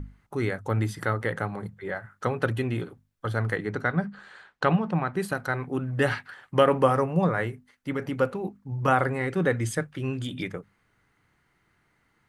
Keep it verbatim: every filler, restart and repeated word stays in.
Aku ya kondisi kalau kayak kamu itu ya, kamu terjun di perusahaan kayak gitu karena kamu otomatis akan udah baru-baru mulai tiba-tiba tuh barnya itu udah di set tinggi gitu.